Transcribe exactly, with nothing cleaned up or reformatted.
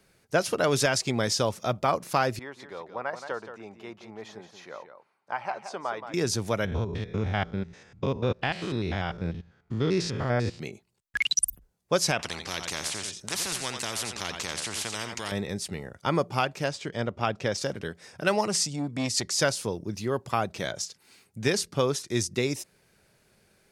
That's what I was asking myself about five years ago when I started the Engaging Missions show. I had some ideas of what I knew happened, but what actually happened really surprised me. What's happening, podcasters? This is one thousand Podcasters, and I'm Brian Ensminger. I'm a podcaster and a podcast editor, and I want to see you be successful with your podcast. This post is day three.